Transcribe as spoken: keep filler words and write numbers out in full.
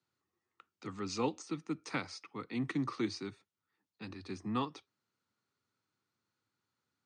The results of the test were inconclusive and it is not